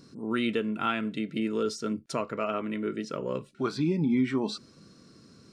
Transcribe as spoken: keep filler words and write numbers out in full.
read an I M D B list and talk about how many movies I love. Was he in Usual?